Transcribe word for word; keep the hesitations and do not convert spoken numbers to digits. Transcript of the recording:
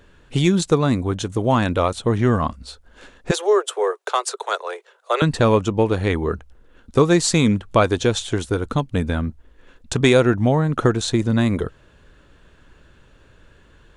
He used the language of the Wyandots or Hurons. His words were, consequently, unintelligible to Hayward, though they seemed, by the gestures that accompanied them, to be uttered more in courtesy than anger.